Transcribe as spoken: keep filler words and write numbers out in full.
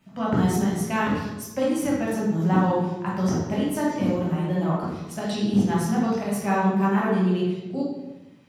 Platné es em es ká s päťdesiat percent zľavou, a to za tridsať eur na jeden rok. Stačí ísť na es em e bodka es ká lomka narodeniny ku